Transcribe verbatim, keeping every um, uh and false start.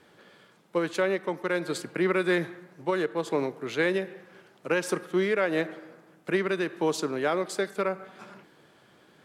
Povećanje konkurentnosti privrede, bolje poslovno okruženje, restrukturiranje privrede, posebno javnog sektora,